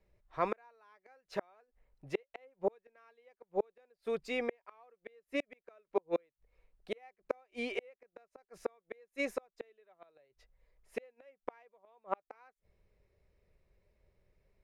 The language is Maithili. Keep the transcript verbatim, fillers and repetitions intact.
हमरा लागल छल जे एहि भोजनालयक भोजन सूची में आओर बेसी विकल्प होयत, किएक तऽ ई एक दशक सँ बेसी सँ चलि रहल अछि। से नहि पाबि हम हताश